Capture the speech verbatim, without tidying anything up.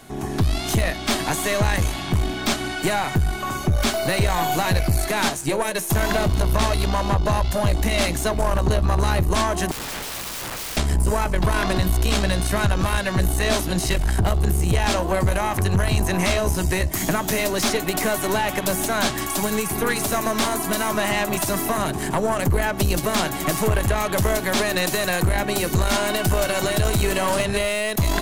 Yeah, I say like, yeah, they all light up the skies. Yo, I just turned up the volume on my ballpoint pen, cause I wanna live my life larger. So I've been rhyming and scheming and trying to minor in salesmanship up in Seattle, where it often rains and hails a bit, and I'm pale as shit because of lack of the sun. So in these three summer months, man, I'ma have me some fun. I wanna grab me a bun and put a dog a burger in it, then I grab me a blunt and put a little you know in it.